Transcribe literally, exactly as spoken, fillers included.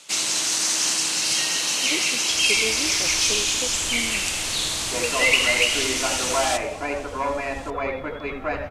Выключи телевизор через шесть минут.